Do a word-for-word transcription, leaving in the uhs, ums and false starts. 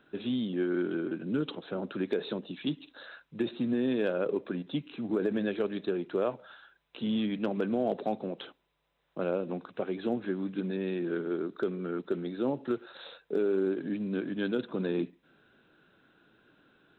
avis euh, neutre, enfin en tous les cas scientifique, destiné à, aux politiques ou à l'aménageur du territoire, qui normalement en prend compte. Voilà, donc par exemple, je vais vous donner euh, comme, comme exemple euh, une, une note qu'on a